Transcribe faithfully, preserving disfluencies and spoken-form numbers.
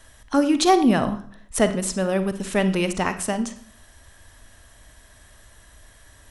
"Oh, Eugenio," said Miss Miller with the friendliest accent.